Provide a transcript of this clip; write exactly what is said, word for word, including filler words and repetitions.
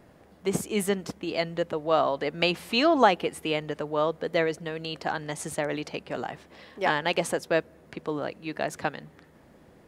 this isn't the end of the world. It may feel like it's the end of the world, but there is no need to unnecessarily take your life. Yeah. Uh, and I guess that's where people like you guys come in.